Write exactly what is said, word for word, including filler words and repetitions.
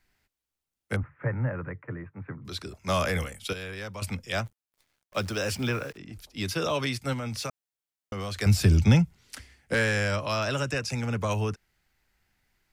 Hvem fanden er det, der ikke kan læse den simple besked? Nå, anyway, så jeg er bare sådan, ja. Og det er sådan lidt irriteret afvisende, men så vil jeg også gerne sælge den, ikke? Øh, og allerede der tænker man i baghovedet,